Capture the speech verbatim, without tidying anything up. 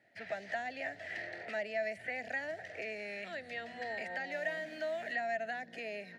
Su pantalla, María Becerra, eh, Ay, mi amor. Está llorando, la verdad que